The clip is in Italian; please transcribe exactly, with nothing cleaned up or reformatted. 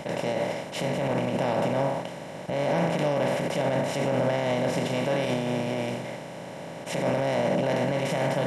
perché ce ne siamo limitati, no? E anche loro effettivamente, secondo me, i nostri genitori, secondo me, ne risentono